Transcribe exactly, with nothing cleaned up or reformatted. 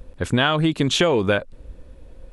If now he can show that